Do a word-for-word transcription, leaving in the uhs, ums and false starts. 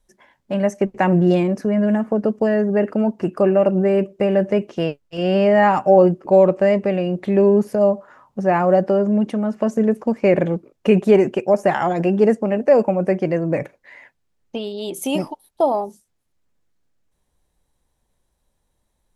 en las que también subiendo una foto puedes ver como qué color de pelo te queda o el corte de pelo incluso. O sea, ahora todo es mucho más fácil escoger qué quieres, qué- o sea, ahora qué quieres ponerte o cómo te quieres ver. Sí, sí, justo.